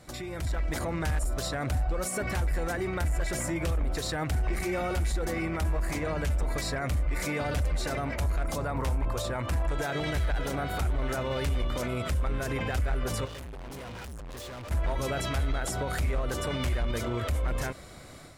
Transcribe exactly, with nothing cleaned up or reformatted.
چی امشب میخوام مست بشم، درسته تلخه ولی مستشو سیگار میکشم. بی خیالم شده ای من با خیالت تو خوشم، بی خیالت میشم آخر خودم رو میکشم. تو درون قلب من فرمان روایی میکنی، من ولی در قلب تو میم حبس کشم. عاقبت من مست با خیال تو میرم بگور، من تن